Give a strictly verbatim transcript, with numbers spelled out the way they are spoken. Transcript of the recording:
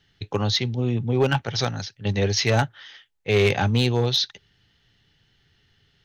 conocí muy, muy buenas personas en la universidad, eh, amigos